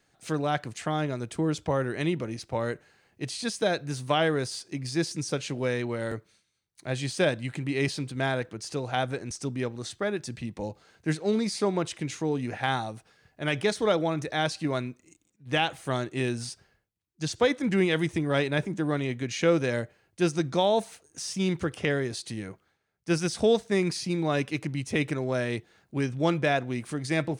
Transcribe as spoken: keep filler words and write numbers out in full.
for lack of trying on the tour's part or anybody's part. It's just that this virus exists in such a way where, as you said, you can be asymptomatic but still have it and still be able to spread it to people. There's only so much control you have. And I guess what I wanted to ask you on that front is, despite them doing everything right, and I think they're running a good show there, does the golf seem precarious to you? Does this whole thing seem like it could be taken away with one bad week? For example,